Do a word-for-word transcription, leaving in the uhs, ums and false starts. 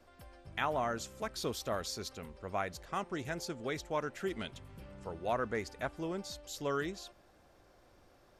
Alar's FlexoStar system provides comprehensive wastewater treatment for water-based effluents, slurries,